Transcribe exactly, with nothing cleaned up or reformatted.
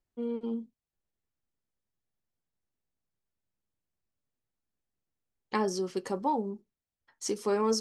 Hum, azul fica bom. Se for umas